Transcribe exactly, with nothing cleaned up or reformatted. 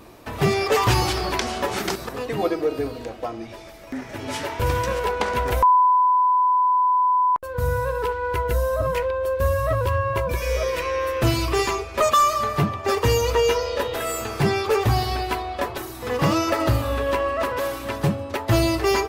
Ti vuole berde un Japani.